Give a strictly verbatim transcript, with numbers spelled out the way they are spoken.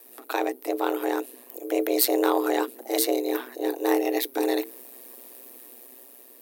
kaivettiin vanhoja B B C-nauhoja esiin ja, ja näin edespäin. Eli